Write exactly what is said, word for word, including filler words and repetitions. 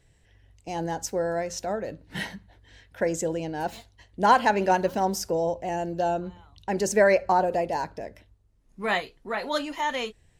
And that's where I started, crazily enough, not having gone to film school. And um, wow. I'm just very autodidactic. Right, right. Well, you had a